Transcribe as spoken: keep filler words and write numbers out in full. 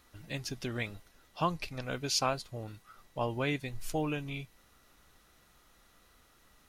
entered the ring, honking an oversized horn while waving forlornly